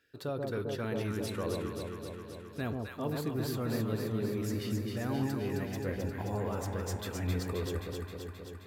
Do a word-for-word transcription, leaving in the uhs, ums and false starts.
We'll talk about Chinese astrology. Now, obviously with a surname like Liu Yixi, she's bound to be an expert in all aspects of Chinese culture.